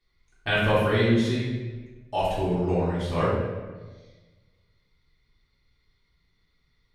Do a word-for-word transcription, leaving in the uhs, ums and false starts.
N F L free agency, off to a roaring start.